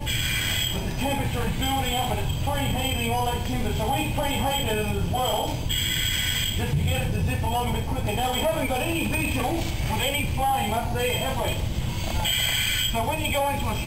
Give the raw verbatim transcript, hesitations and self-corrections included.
But the temperature is building up and it's preheating all that timber. So we preheated it as well, just to get it to zip along a bit quicker. Now we haven't got any visual with any flame up there, have we? So when you go into a